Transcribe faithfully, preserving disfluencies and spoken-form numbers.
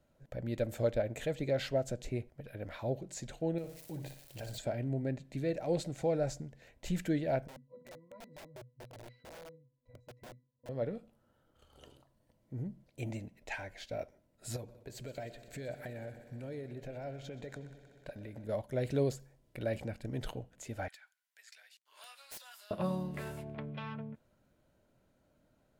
Bei mir dampft heute ein kräftiger schwarzer Tee mit einem Hauch Zitrone und lass uns für einen Moment die Welt außen vor lassen, tief durchatmen. Und warte. Mhm. In den Tag starten. So, bist du bereit für eine neue literarische Entdeckung? Dann legen wir auch gleich los. Gleich nach dem Intro. Jetzt hier weiter. Bis gleich. Auf.